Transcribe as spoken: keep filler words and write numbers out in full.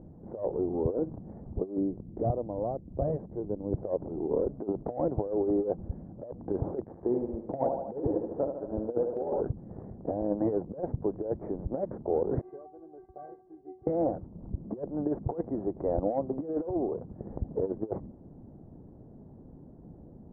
thought we would. We got them a lot faster than we thought we would, to the point where we uh, up to sixteen point million something in this quarter. And his best projections next quarter, shoving them as fast as he can, getting it as quick as he can, wanting to get it over with. It's just